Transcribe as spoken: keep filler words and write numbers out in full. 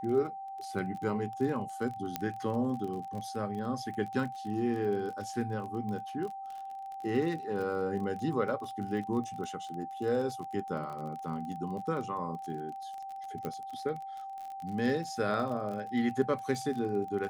que ça lui permettait en fait de se détendre, de penser à rien. C'est quelqu'un qui est assez nerveux de nature. Et euh, il m'a dit, voilà, parce que le Lego, tu dois chercher des pièces, ok, tu as un guide de montage, hein, t'es- tu fais pas ça tout seul. Mais ça, il n'était pas pressé de, de la